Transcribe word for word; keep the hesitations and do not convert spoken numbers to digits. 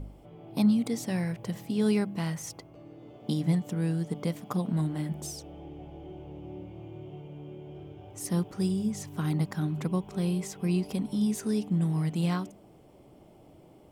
and you deserve to feel your best even through the difficult moments. So please find a comfortable place where you can easily ignore the outside